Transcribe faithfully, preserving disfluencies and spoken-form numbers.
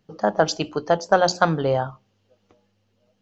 dels diputats de l'Assemblea.